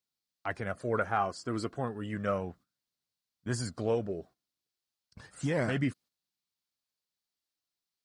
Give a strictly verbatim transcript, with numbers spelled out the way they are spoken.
I can afford a house. There was a point where, you know, this is global. Yeah. Maybe